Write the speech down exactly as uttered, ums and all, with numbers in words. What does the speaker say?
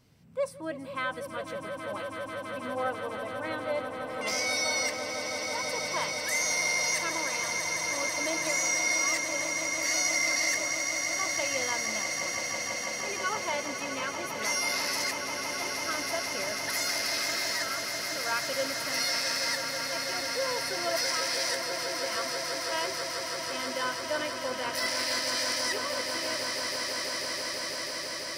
This wouldn't have as much of a point. It'd be more a little bit rounded. That's okay. Come around. When we come in here, I'll show you that on the next one. I'm going to go ahead and do now his neck. Same concept here. The rocket in the center. I feel just a little pushing down, okay? And uh, then I pull back.